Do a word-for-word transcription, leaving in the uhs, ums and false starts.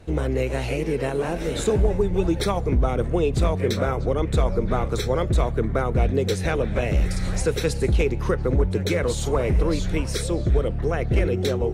My nigga hate it, I love it. So what we really talking about if we ain't talking about what I'm talking about? Cause what I'm talking about got niggas hella bags. Sophisticated crippin' with the ghetto swag. Three-piece suit with a black and a yellow